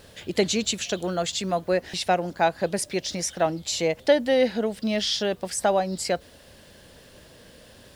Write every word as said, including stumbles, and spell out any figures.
i te dzieci w szczególności mogły w jakichś warunkach bezpiecznie schronić się. Wtedy również powstała inicjatywa